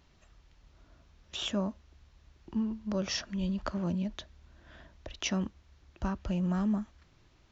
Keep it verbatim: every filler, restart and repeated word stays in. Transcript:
все, больше у меня никого нет, причем папа и мама